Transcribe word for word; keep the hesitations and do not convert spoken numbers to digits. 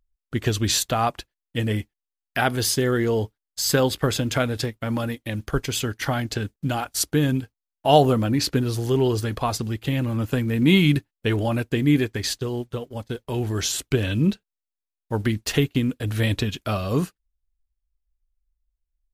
because we stopped in a adversarial salesperson trying to take my money and purchaser trying to not spend all their money, spend as little as they possibly can on the thing they need. They want it, they need it. They still don't want to overspend or be taken advantage of.